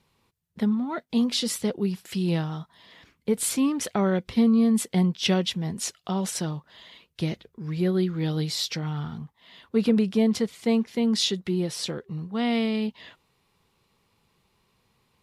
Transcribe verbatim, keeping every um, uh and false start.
The more anxious that we feel, it seems our opinions and judgments also get really, really strong. We can begin to think things should be a certain way.